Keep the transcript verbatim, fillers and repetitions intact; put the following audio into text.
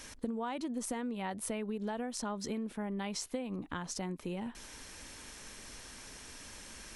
Then why did the Psammead say we'd let ourselves in for a nice thing? Asked Anthea.